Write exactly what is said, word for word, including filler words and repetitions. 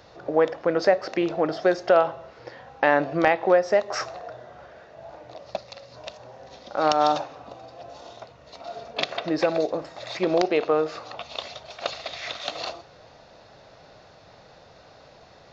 with Windows X P, Windows Vista, and Mac O S X. Uh, these are more, a few more papers.